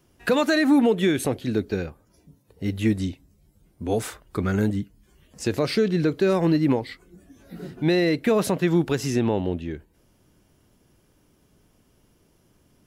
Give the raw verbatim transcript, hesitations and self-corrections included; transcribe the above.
« Comment allez-vous, mon Dieu ?» s'enquit le docteur. Et Dieu dit « Bof, comme un lundi. »« C'est fâcheux, dit le docteur, on est dimanche. »« Mais que ressentez-vous précisément, mon Dieu ?»